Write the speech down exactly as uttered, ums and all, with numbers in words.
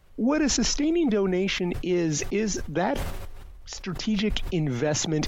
What a sustaining donation is, is that strategic investment